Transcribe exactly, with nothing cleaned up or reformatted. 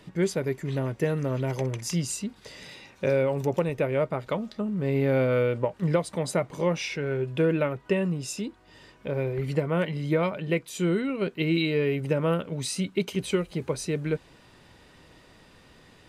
puce avec une antenne en arrondi ici. Euh, on ne voit pas l'intérieur par contre, là, mais euh, bon, lorsqu'on s'approche de l'antenne ici, euh, évidemment, il y a lecture et euh, évidemment aussi écriture qui est possible.